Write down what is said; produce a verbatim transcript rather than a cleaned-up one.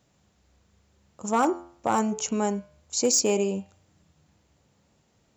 ванпанчмен все серии